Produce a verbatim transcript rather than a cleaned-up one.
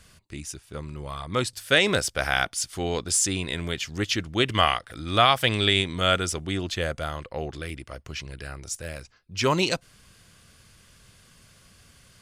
piece of film noir, most famous perhaps for the scene in which Richard Widmark laughingly murders a wheelchair-bound old lady by pushing her down the stairs. Johnny